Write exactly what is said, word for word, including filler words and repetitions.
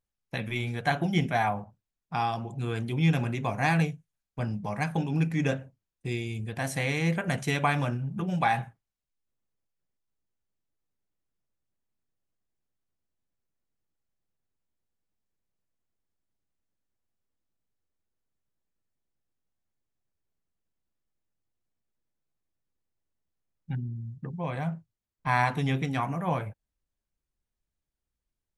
Tại vì người ta cũng nhìn vào à, một người giống như là mình đi bỏ rác đi, mình bỏ rác không đúng nơi quy định thì người ta sẽ rất là chê bai mình, đúng không bạn? Ừ, đúng rồi á. À, tôi nhớ cái nhóm đó rồi.